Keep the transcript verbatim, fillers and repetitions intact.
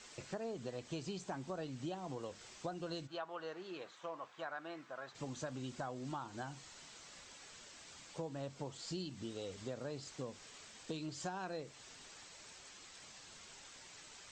credere che esista ancora il diavolo quando le diavolerie sono chiaramente responsabilità umana? Come è possibile del resto pensare